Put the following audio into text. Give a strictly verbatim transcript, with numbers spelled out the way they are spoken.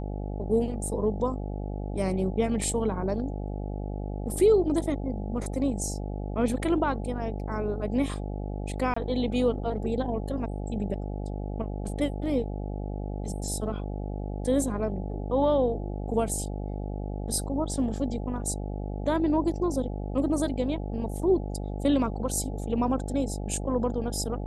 هجوم في أوروبا يعني، وبيعمل شغل عالمي. وفي مدافع تاني مارتينيز. أنا مش بتكلم بقى على الجنا- على الأجنحة، مش بتكلم على ال بي والار بي، لا أنا بتكلم على التي بي بقى. مارتينيز الصراحة، مارتينيز عالمي هو وكوبارسي، بس كوبارسي المفروض يكون أحسن. ده من وجهة نظري، من وجهة نظر الجميع المفروض في اللي مع كوبارسي وفي اللي مع مارتينيز، مش كله برضه نفس الرأي.